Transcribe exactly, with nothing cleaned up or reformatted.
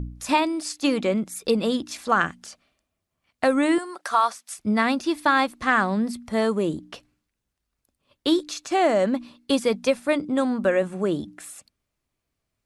ten students in each flat. A room costs ninety-five pounds per week. Each term is a different number of weeks.